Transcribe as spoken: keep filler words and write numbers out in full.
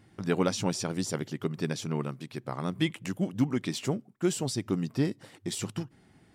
des relations et services avec les comités nationaux olympiques et paralympiques. Du coup, double question, que sont ces comités et surtout,